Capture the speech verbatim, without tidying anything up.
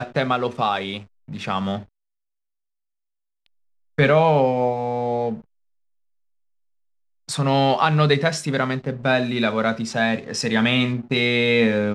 tema lo fai, diciamo. Però sono hanno dei testi veramente belli, lavorati ser seriamente,